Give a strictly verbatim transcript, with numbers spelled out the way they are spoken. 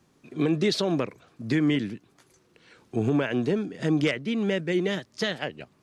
من ديسمبر ألفين وهما عندهم هم قاعدين ما بين حتى حاجه.